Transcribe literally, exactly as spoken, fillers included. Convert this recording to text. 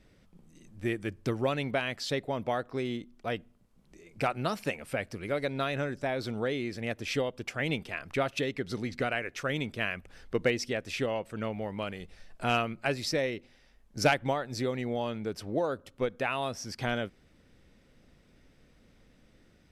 The, the the running back, Saquon Barkley, like, got nothing effectively. He got like a nine hundred thousand raise, and he had to show up to training camp. Josh Jacobs at least got out of training camp, but basically had to show up for no more money. Um, as you say, Zach Martin's the only one that's worked, but Dallas is kind of